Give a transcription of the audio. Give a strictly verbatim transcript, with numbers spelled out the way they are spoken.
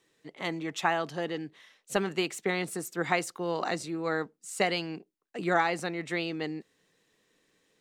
and your childhood and some of the experiences through high school as you were setting your eyes on your dream. And